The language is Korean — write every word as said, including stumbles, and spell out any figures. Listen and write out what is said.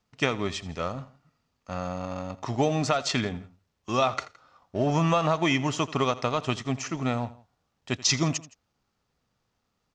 함께하고 계십니다. 아, 구공사칠 님. 으악, 오 분만 하고 이불 속 들어갔다가 저 지금 출근해요. 저 지금